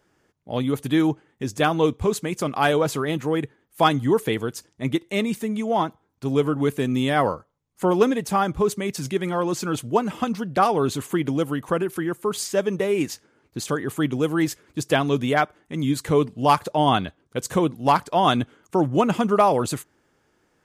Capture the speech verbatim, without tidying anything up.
All you have to do is download Postmates on iOS or Android, find your favorites, and get anything you want delivered within the hour. For a limited time, Postmates is giving our listeners one hundred dollars of free delivery credit for your first seven days. To start your free deliveries, just download the app and use code LOCKEDON. That's code LOCKEDON for one hundred dollars of